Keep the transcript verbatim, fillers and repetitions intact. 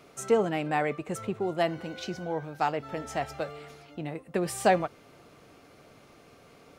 Still the name Mary because people will then think she's more of a valid princess, but you know, there was so much